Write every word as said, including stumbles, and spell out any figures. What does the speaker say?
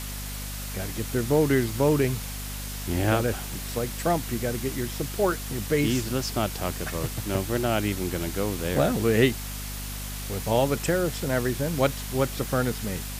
Got to get their voters voting. Yeah, it's like Trump. You got to get your support, your base. Jeez, let's not talk about. No, we're not even going to go there. Well, hey, with all the tariffs and everything, what's what's the furnace made?